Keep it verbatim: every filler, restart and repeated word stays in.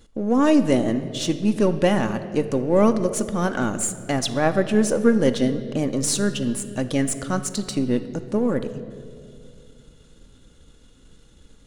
Why, then, should we feel bad if the world looks upon us as ravagers of religion and insurgents against constituted authority?